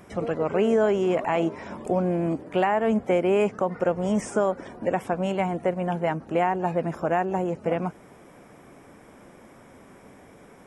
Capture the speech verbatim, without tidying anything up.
Un recorrido y hay un claro interés, compromiso de las familias en términos de ampliarlas, de mejorarlas y esperemos